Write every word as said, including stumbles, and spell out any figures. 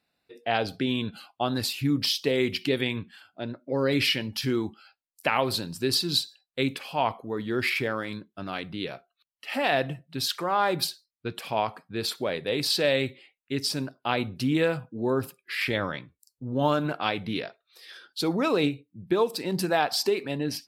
as being on this huge stage, giving an oration to thousands. This is a talk where you're sharing an idea. TED describes the talk this way. They say it's an idea worth sharing. One idea. So really, built into that statement is